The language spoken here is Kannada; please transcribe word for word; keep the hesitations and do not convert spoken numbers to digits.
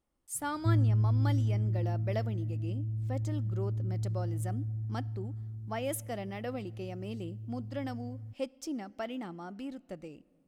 ಸಾಮಾನ್ಯ ಮಮ್ಮಲಿಯನ್‌ಗಳ ಬೆಳವಣಿಗೆಗೆ ಫೆಟಲ್ ಗ್ರೋಥ್ ಮೆಟಬಾಲಿಸಮ್ ಮತ್ತು ವಯಸ್ಕರ ನಡವಳಿಕೆಯ ಮೇಲೆ ಮುದ್ರಣವು ಹೆಚ್ಚಿನ ಪರಿಣಾಮ ಬೀರುತ್ತದೆ.